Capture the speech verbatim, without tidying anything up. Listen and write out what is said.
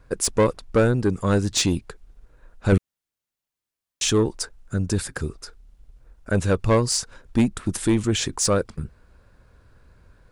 A spot burned in either cheek. Her short and difficult, and her pulse beat with feverish excitement.